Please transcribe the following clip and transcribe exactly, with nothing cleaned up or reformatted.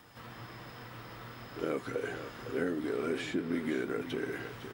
Okay, there we go. That should be good right there.